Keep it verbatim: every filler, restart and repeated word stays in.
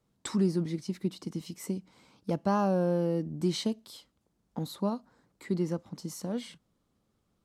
tous les objectifs que tu t'étais fixés. Il n'y a pas euh, d'échec en soi, que des apprentissages.